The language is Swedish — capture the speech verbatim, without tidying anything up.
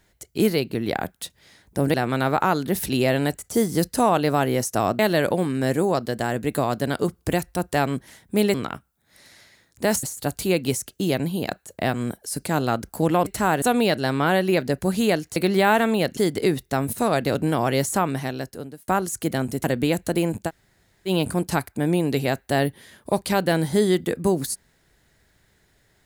irreguljärt. De medlemmarna var aldrig fler än ett tiotal i varje stad eller område där brigaderna upprättat en militär. Dess strategisk enhet, en så kallad kolonitär medlemmar, levde på helt reguljära medtid utanför det ordinarie samhället under falsk identitet, arbetade inte, ingen kontakt med myndigheter och hade en hyrd bostad.